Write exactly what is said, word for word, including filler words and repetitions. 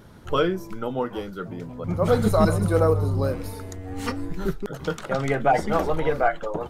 plays, no more games are being played. Don't make this Ozzy do that with his lips. Okay, let me get back. No, let me get back though.